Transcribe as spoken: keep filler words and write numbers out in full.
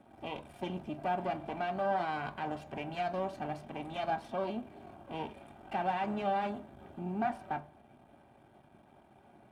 eh, felicitar de antemano a, a los premiados, a las premiadas hoy. Eh, cada año hay más papeles